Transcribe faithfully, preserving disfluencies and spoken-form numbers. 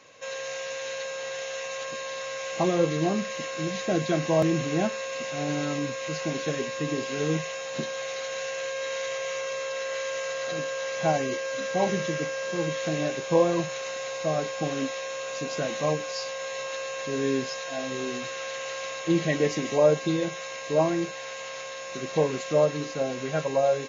Hello everyone, I'm just going to jump right in here. Um, just going to show you the figures really. Okay, voltage of the voltage coming out the coil, five point six eight volts. There is a incandescent globe here glowing. So the coil is driving, so we have a load